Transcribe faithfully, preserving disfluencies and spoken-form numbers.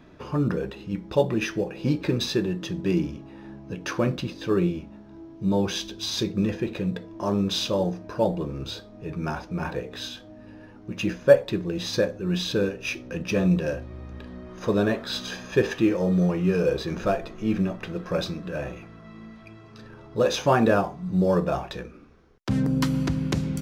hundred, he published what he considered to be the twenty-three most significant unsolved problems in mathematics, which effectively set the research agenda for the next fifty or more years, in fact even up to the present day. Let's find out more about him.